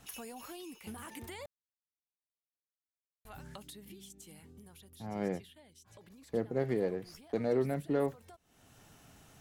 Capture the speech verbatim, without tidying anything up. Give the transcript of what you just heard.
Twoją choinkę. Magdy? Oczywiście. Noszę trzydzieści sześć. Obniżki. Què prefieres? ¿Tener un empleo